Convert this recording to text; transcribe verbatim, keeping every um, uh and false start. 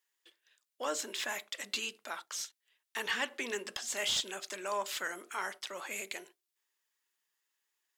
was in fact a deed box and had been in the possession of the law firm Arthur O'Hagan.